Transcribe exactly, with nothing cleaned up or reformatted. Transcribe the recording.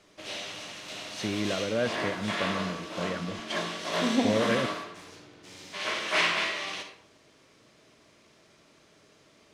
Sí, la verdad es que a mí también me gustaría mucho poder